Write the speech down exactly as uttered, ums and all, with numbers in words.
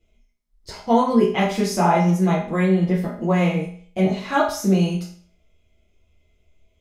totally exercises my brain in a different way, and it helps me